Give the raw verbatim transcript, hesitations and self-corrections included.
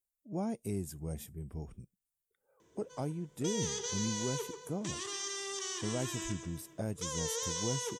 Why is worship important? What are you doing when you worship God? The writer of Hebrews urges us to worship